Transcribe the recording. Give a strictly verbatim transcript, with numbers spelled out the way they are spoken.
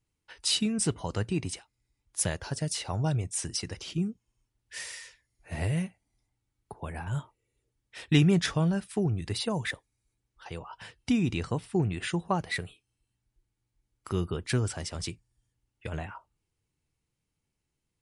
亲自跑到弟弟家，在他家墙外面仔细的听。哎，果然啊，里面传来妇女的笑声，还有啊弟弟和妇女说话的声音。哥哥这才相信，原来啊